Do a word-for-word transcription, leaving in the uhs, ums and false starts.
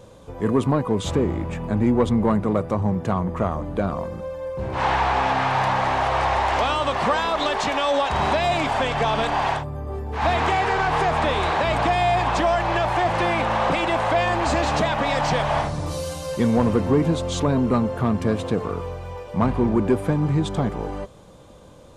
It was Michael's stage, and he wasn't going to let the hometown crowd down. Well, the crowd lets you know what they think of it. They gave him a fifty. They gave Jordan a fifty. He defends his championship. In one of the greatest slam dunk contests ever, Michael would defend his title